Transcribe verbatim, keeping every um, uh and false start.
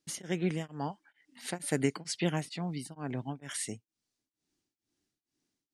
assez régulièrement face à des conspirations visant à le renverser.